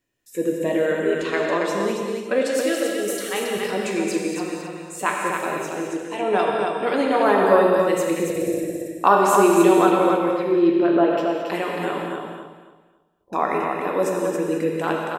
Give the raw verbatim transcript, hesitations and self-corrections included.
for the better of the entire world or something. But it just feels like these tiny countries are becoming sacrificed. I don't know. I don't really know where I'm going with this because obviously we don't want World War Three, but like, I don't know. Sorry, that wasn't a really good thought.